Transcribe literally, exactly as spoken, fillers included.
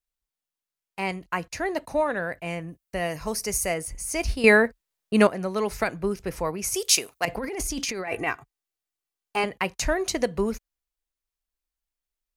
And I turn the corner and the hostess says, sit here, you know, in the little front booth before we seat you. Like, we're going to seat you right now. And I turn to the booth